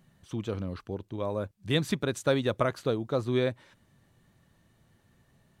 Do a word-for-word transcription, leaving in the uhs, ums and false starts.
súťažného športu, ale viem si predstaviť, a prax to aj ukazuje,